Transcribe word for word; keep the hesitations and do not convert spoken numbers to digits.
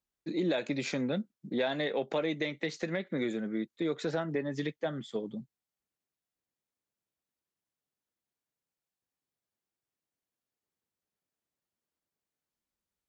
İlla ki düşündün. Yani o parayı denkleştirmek mi gözünü büyüttü yoksa sen denizcilikten mi soğudun?